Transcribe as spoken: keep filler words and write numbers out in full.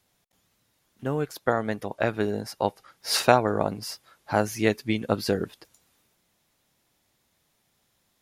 No experimental evidence of sphalerons has yet been observed.